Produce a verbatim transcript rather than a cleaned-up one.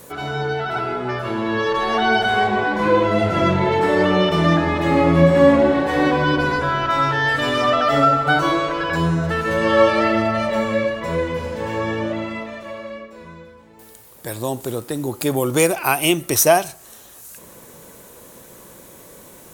Perdón, pero tengo que volver a empezar.